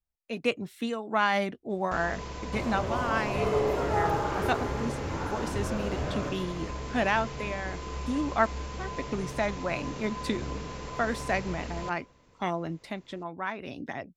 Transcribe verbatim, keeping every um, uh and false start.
it didn't feel right or it didn't align or I felt like these voices needed to be put out there, you are perfectly segueing into first segment I like call intentional writing, that